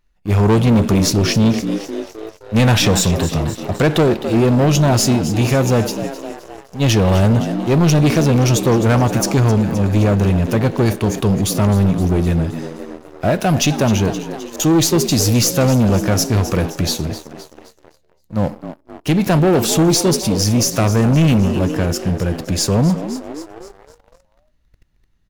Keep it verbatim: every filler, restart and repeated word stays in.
jeho rodinný príslušník, nenašiel som to tam. A preto je možné asi vychádzať, nie že len, je možné vychádzať možno z toho gramatického vyjadrenia, tak ako je to v tom ustanovení uvedené. A ja tam čítam, že v súvislosti s vystavením lekárskeho predpisu. No, keby tam bolo v súvislosti s vystaveným lekárskym predpisom,